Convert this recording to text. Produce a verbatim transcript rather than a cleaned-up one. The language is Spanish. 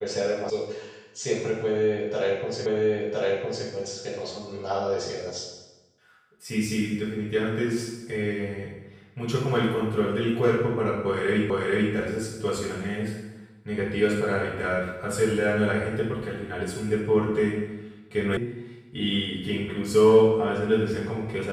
sea demasiado, siempre puede traer, conse- puede traer consecuencias que no son nada deseadas. Sí, sí, definitivamente es eh, mucho como el control del cuerpo para poder, evi- poder evitar esas situaciones negativas, para evitar hacerle daño a la gente, porque al final es un deporte que no es, y que incluso a veces les decían como que, o sea,